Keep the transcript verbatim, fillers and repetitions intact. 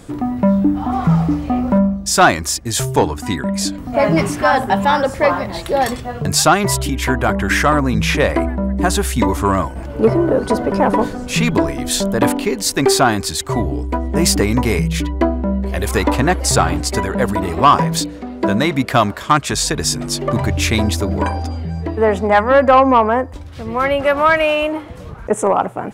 Science is full of theories. Pregnant scud. I found a pregnant scud. And science teacher Doctor Charlene Shea has a few of her own. You can move, just be careful. She believes that if kids think science is cool, they stay engaged. And if they connect science to their everyday lives, then they become conscious citizens who could change the world. There's never a dull moment. Good morning, good morning. It's a lot of fun.